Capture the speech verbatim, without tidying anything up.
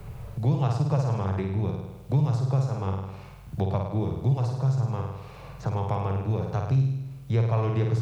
gue nggak suka sama adik gue, gue nggak suka sama bokap gue, gue nggak suka sama sama paman gue, tapi ya kalau dia